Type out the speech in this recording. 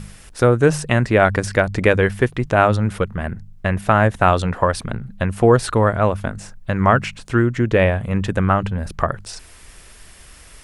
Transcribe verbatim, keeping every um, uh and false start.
So this Antiochus got together fifty thousand footmen, and five thousand horsemen, and fourscore elephants, and marched through Judea into the mountainous parts.